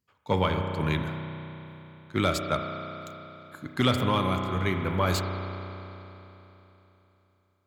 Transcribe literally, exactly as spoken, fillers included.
kova juttu, niin kylästä, kylästä on aina lähtenyt rinne mais.